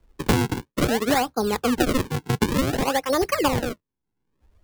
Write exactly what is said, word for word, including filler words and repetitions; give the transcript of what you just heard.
Sirvió como un periódico económico.